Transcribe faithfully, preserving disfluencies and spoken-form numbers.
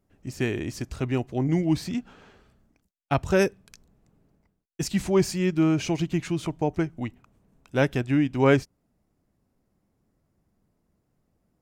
Et c'est, et c'est très bien pour nous aussi. Après, est-ce qu'il faut essayer de changer quelque chose sur le powerplay ? Oui. Là, Cadieux, il doit essayer